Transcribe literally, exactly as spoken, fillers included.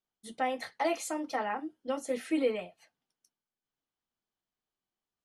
du peintre Alexandre Calame, dont elle fut l'élève.